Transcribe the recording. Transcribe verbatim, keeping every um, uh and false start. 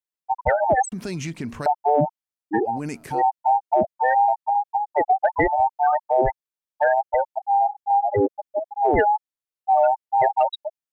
Some things you can pray when it comes.